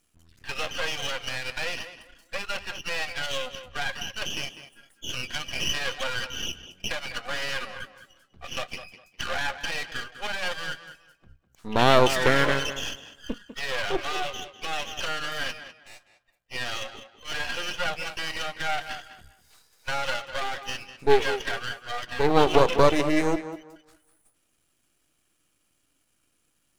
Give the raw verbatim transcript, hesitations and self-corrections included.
Cause I'll tell you what, man, if they, they let this man go, right, especially some goofy shit, whether it's Kevin Durant or a fucking draft pick or whatever. Miles Turner. Yeah, Miles, Miles Turner and, you know, who's that one dude y'all got? Not a Brogdon. They, you guys got Rick Brogdon. They want what, Buddy Hield?